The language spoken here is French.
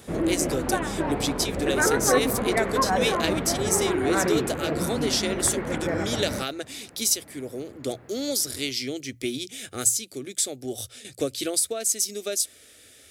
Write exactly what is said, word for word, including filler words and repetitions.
S D O T. L'objectif de la S N C F est de continuer à utiliser le S D O T à grande échelle sur plus de mille rames qui circuleront dans onze régions du pays ainsi qu'au Luxembourg. Quoi qu'il en soit, ces innovations